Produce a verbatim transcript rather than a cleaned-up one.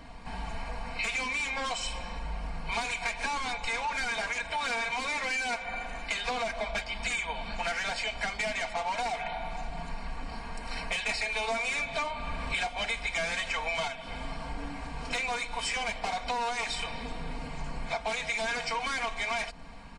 Ellos mismos manifestaban que una de las virtudes del modelo era el dólar competitivo, una relación cambiaria favorable, el desendeudamiento y la política de derechos humanos. Tengo discusiones para todo eso. La política de derechos humanos, que no es